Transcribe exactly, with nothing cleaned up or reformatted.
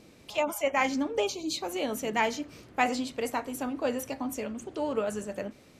que a ansiedade não deixa a gente fazer. A ansiedade faz a gente prestar atenção em coisas que aconteceram no futuro, às vezes até no